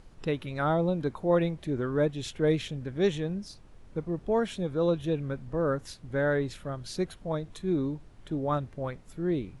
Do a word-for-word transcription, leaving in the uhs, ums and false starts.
Taking Ireland according to the registration divisions, the proportion of illegitimate births varies from six point two to one point three.